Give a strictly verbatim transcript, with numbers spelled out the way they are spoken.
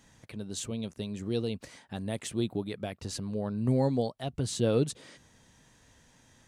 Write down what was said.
into the swing of things, really. Uh, next week, we'll get back to some more normal episodes.